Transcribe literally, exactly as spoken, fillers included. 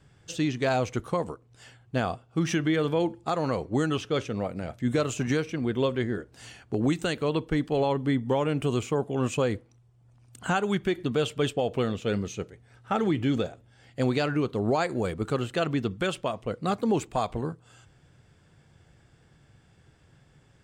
these guys to cover it. Now, who should be able to vote? I don't know. We're in discussion right now. If you've got a suggestion, we'd love to hear it. But we think other people ought to be brought into the circle and say, how do we pick the best baseball player in the state of Mississippi? How do we do that? And we got to do it the right way, because it's got to be the best baseball player, not the most popular.